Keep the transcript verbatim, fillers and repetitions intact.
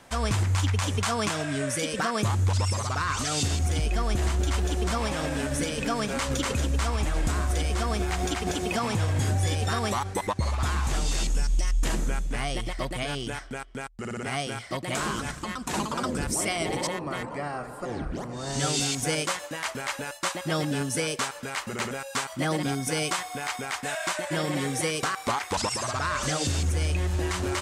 Going, keep it, keep it going, no music. Going, no music. Going, keep it, keep it going, no music. Going, keep it, keep it going, no music. Going, keep it, keep it going, no music. Going. Hey, okay. Hey, okay. I'm savage. Oh my God. No music. No music. No music. No music. No music.